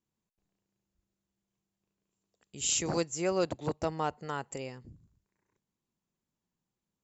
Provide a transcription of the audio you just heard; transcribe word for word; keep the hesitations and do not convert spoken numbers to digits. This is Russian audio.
из чего делают глутамат натрия